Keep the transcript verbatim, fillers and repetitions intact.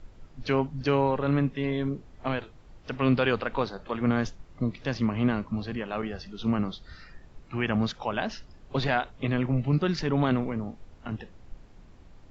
Yo, yo realmente, a ver, te preguntaría otra cosa. ¿Tú alguna vez como que te has imaginado cómo sería la vida si los humanos tuviéramos colas? O sea, en algún punto el ser humano, bueno, ante